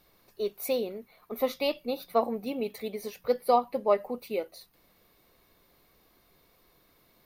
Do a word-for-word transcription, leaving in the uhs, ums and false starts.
E zehn und versteht nicht, warum Dimitri diese Spritsorte boykottiert.